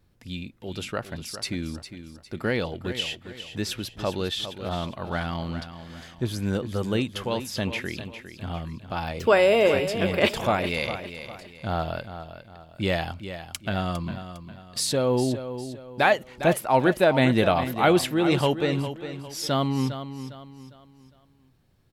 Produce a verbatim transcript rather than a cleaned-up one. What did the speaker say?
the oldest reference to the Grail, which this was published um, around, this was in the, the late twelfth century um, by Toyer. Okay. Toyer. Uh, yeah. Um, so that that's I'll rip that Band-Aid off. I was really hoping some